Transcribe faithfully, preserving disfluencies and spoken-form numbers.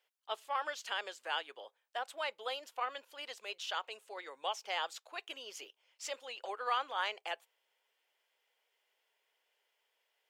A farmer's time is valuable. That's why Blaine's Farm and Fleet has made shopping for your must-haves quick and easy. Simply order online at